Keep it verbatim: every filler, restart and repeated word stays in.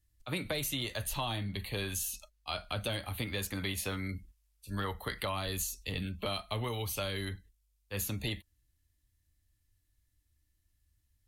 I think basically a time, because I, I don't. I think there's going to be some some real quick guys in, but I will also. There's some people.